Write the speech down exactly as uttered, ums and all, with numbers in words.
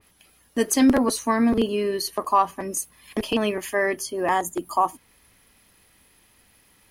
The timber was formerly used for coffins and occasionally referred to as the coffin.